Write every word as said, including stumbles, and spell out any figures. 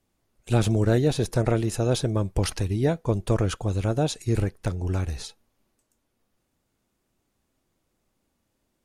Las murallas están realizadas en mampostería con torres cuadradas y rectangulares.